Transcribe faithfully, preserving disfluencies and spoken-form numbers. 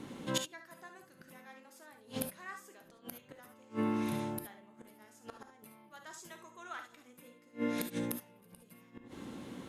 日が傾く暗がりの空にカラスが飛んでいくだけ。誰も触れないその花に私の心は惹かれていく。